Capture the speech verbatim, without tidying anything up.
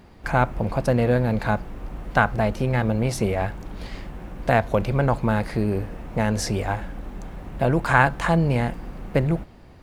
ครับผมเข้าใจในเรื่องนั้นครับตราบใดที่งานมันไม่เสียแต่ผลที่มันออกมาคืองานเสียแล้วลูกค้าท่านเนี้ยเป็นลูก